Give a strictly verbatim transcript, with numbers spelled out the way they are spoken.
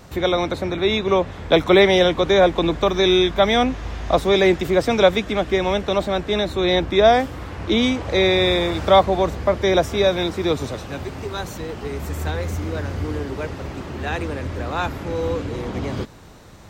La documentación del vehículo, la alcoholemia y el alcotest al conductor del camión, a su vez la identificación de las víctimas que de momento no se mantienen sus identidades y eh, el trabajo por parte de la C I A en el sitio del suceso. ¿Las víctimas eh, se sabe si iban a algún lugar particular, iban al trabajo, eh, venían